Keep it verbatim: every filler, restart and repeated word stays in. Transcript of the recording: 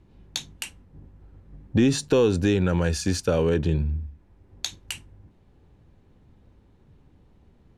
This Thursday na my sister wedding.